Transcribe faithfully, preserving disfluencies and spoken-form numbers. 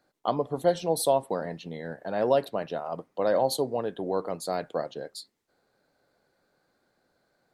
I'm a professional software engineer and I liked my job, but I also wanted to work on side projects.